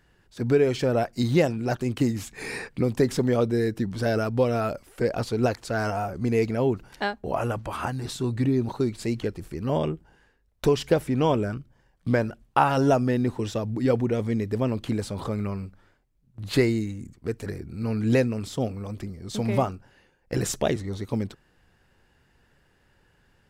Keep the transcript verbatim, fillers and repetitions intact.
Så började jag köra igen Latin Keys. Någonting som jag hade typ så här, bara för, alltså, lagt så här, mina egna ord. Ja. Och alla bara, han är så grym, sjukt. Så gick jag till final. Torska finalen. Men alla människor sa jag borde ha vunnit. Det var någon kille som sjöng någon Jay, vet du det, någon Lennon-sång någonting, som okay. vann. Eller Spice Girls, jag kommer inte.